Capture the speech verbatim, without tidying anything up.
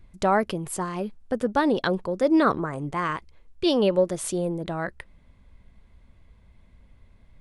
dark inside, but the bunny uncle did not mind that, being able to see in the dark.